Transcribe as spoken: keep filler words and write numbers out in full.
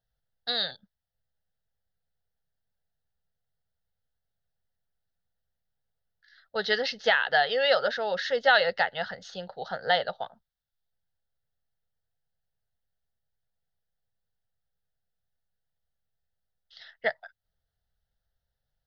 嗯，我觉得是假的，因为有的时候我睡觉也感觉很辛苦、很累的慌。然